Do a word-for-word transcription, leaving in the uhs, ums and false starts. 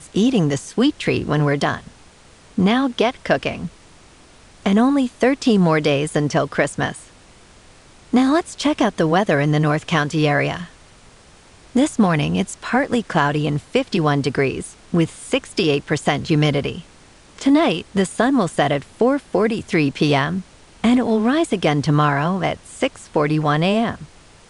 eating the sweet treat when we're done. Now get cooking. And only thirteen more days until Christmas. Now let's check out the weather in the North County area. This morning it's partly cloudy and fifty-one degrees with sixty-eight percent humidity. Tonight the sun will set at four forty-three p m and it will rise again tomorrow at six forty-one a m